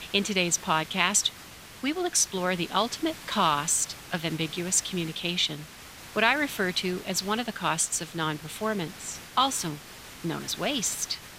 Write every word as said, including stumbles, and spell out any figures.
In today's podcast, we will explore the ultimate cost of ambiguous communication, what I refer to as one of the costs of non-performance, also known as waste.